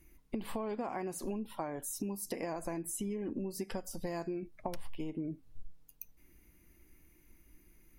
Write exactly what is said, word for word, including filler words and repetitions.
Infolge eines Unfalls musste er sein Ziel, Musiker zu werden, aufgeben.